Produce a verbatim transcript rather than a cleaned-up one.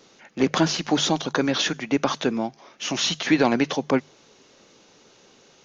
Les principaux centres commerciaux du département sont situés dans la métropole.